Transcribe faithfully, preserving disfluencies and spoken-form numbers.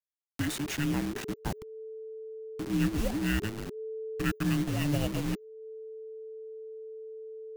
тысячи не уверены. Рекомендую молодому